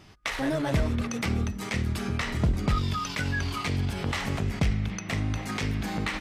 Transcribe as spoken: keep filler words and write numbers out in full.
Mano, mano.